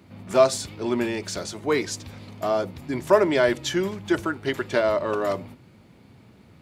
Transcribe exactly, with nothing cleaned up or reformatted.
thus eliminating excessive waste. Uh, in front of me I have two different paper towel or um,